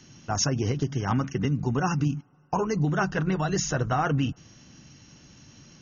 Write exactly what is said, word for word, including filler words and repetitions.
खुलासा यह है कि क़यामत के दिन गुमराह भी और उन्हें गुमराह करने वाले सरदार भी